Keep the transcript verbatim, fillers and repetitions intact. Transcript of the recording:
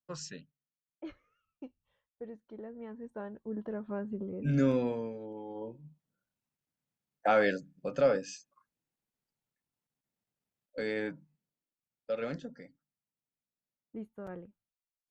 No sé. Pero es que las mías estaban ultra fáciles. No. A ver, otra vez. Eh, ¿La revancha o qué? Listo, dale.